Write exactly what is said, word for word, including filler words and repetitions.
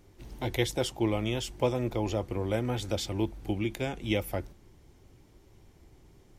Aquestes colònies poden causar problemes de salut pública i afectar